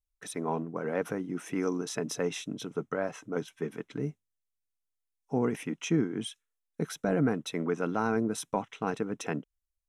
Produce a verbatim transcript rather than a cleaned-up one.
focusing on wherever you feel the sensations of the breath most vividly, or if you choose, experimenting with allowing the spotlight of attention